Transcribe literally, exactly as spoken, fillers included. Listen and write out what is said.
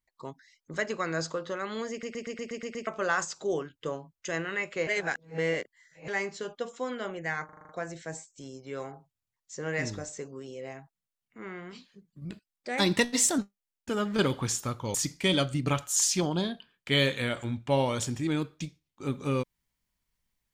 Ecco, infatti quando ascolto la musica proprio la ascolto, cioè non è che eh, la in sottofondo mi dà quasi fastidio se non riesco Mm. a seguire. Mm. Ah, Te? interessante davvero questa cosa. Sicché la vibrazione, che è un po' sentite meno tic- eh,